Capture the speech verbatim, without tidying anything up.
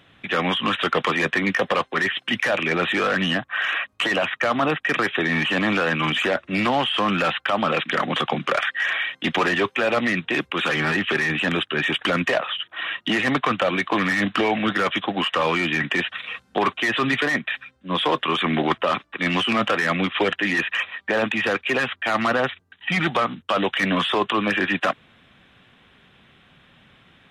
digamos, nuestra capacidad técnica para poder explicarle a la ciudadanía que las cámaras que referencian en la denuncia no son las cámaras que vamos a comprar. Y por ello, claramente, pues hay una diferencia en los precios planteados. Y déjeme contarle con un ejemplo muy gráfico, Gustavo y oyentes, por qué son diferentes. Nosotros en Bogotá tenemos una tarea muy fuerte y es garantizar que las cámaras sirvan para lo que nosotros necesitamos.